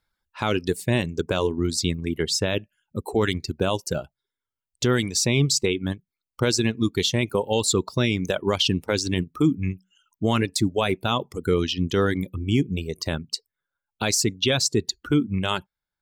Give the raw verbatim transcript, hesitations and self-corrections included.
how to defend, the Belarusian leader said, according to Belta. During the same statement, President Lukashenko also claimed that Russian President Putin wanted to wipe out Prigozhin during a mutiny attempt. I suggested to Putin not